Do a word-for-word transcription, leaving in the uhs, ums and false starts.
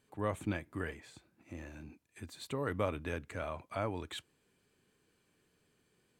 Roughneck Grace, and it's a story about a dead cow. I will explain.